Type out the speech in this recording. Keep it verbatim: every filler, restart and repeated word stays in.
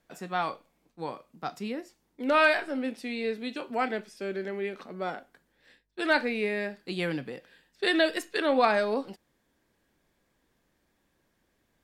That's about, what, about two years? No, it hasn't been two years. We dropped one episode and then we didn't come back. It's been like a year. A year and a bit. It's been a, it's been a while.